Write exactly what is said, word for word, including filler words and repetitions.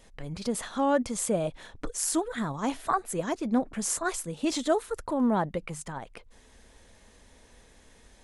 and it is hard to say, but somehow I fancy I did not precisely hit it off with Comrade Bickersdyke.